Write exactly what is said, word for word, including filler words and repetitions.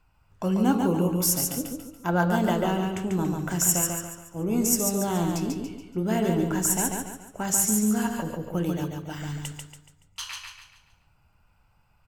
Olunaku olwokusatu Abaganda baalutuuma Mukasa olw'ensonga nti Lubaale Mukasa kwasinga okukolera ku bantu.